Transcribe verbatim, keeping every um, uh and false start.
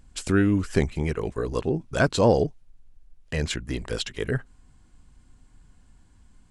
"Through thinking it over a little, that's all," answered the investigator.